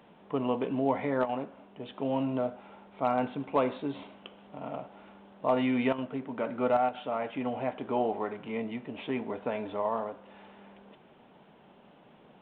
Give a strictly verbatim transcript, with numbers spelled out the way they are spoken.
put a little bit more hair on it. Just going to find some places. Uh, a lot of you young people got good eyesight. You don't have to go over it again. You can see where things are.